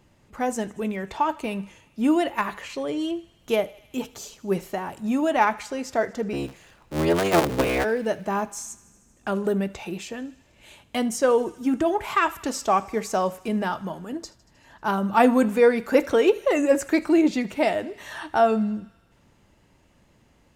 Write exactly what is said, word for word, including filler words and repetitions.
present when you're talking, you would actually get icky with that. You would actually start to be really aware that that's a limitation. And so you don't have to stop yourself in that moment. Um, I would very quickly, as quickly as you can, um,